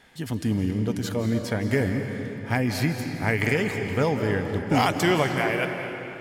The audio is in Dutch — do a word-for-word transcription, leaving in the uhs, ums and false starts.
Van tien miljoen, dat is gewoon niet zijn game. Hij ziet, hij regelt wel weer de pool. Ja, tuurlijk. Nee, dat...